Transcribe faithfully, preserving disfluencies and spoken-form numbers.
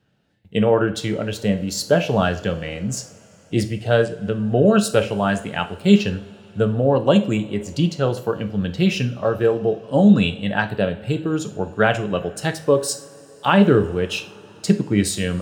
in order to understand these specialized domains is because the more specialized the application, the more likely its details for implementation are available only in academic papers or graduate level textbooks, either of which typically assume